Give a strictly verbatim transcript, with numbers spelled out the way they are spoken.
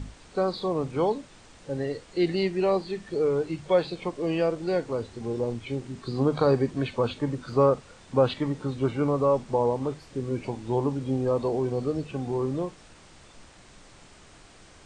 bittikten sonra Joel hani Ellie'ye birazcık e, ilk başta çok önyargılı yaklaştı böyle hani çünkü kızını kaybetmiş, başka bir kıza başka bir kız çocuğuna daha bağlanmak istemiyor. Çok zorlu bir dünyada oynadığın için bu oyunu